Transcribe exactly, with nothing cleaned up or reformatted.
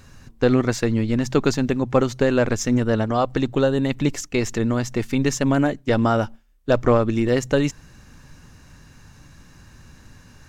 Te lo reseño, y en esta ocasión tengo para ustedes la reseña de la nueva película de Netflix que estrenó este fin de semana llamada La probabilidad estadística.